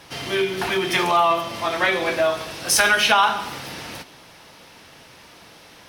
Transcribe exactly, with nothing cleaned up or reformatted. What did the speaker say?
we, we would do uh, on the regular window a center shot,